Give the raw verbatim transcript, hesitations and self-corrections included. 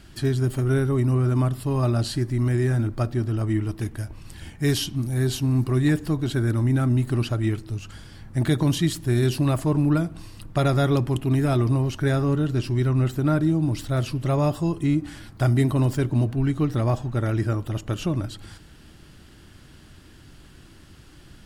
seis de febrero y nueve de marzo a las siete y media en el patio de la biblioteca. Es, es un proyecto que se denomina Micros Abiertos. ¿En qué consiste? Es una fórmula para dar la oportunidad a los nuevos creadores de subir a un escenario, mostrar su trabajo y también conocer como público el trabajo que realizan otras personas.